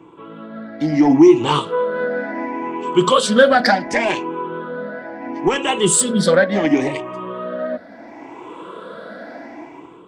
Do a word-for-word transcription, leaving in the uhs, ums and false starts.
in your way now. Because you never can tell whether the sin is already on your head.